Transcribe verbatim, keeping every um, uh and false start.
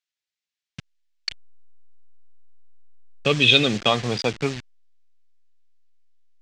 Tabii canım kanka, mesela kız